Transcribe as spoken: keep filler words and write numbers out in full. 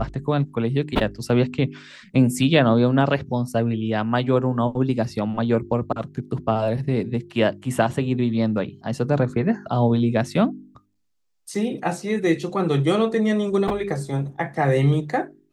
pasaste con el colegio, que ya tú sabías que en sí ya no había una responsabilidad mayor, una obligación mayor por parte de tus padres de, de que- quizás seguir viviendo ahí. ¿A eso te refieres? ¿A obligación? Sí, así es. De hecho, cuando yo no tenía ninguna obligación académica,